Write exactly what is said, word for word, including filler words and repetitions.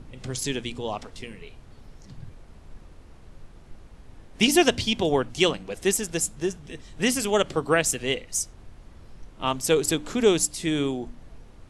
in pursuit of equal opportunity. These are the people we're dealing with. This is this this this is what a progressive is. Um, so so kudos to